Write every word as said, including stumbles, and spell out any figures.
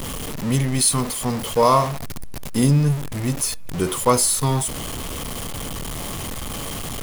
mille huit cent trente-trois, in huit de trois cents